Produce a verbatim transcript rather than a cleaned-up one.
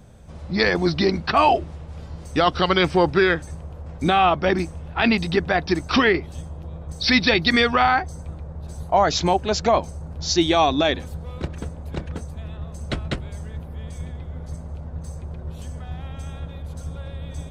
Yeah, it was getting cold. Y'all coming in for a beer? Nah, baby. I need to get back to the crib. C J, give me a ride? All right, Smoke, let's go. See y'all later.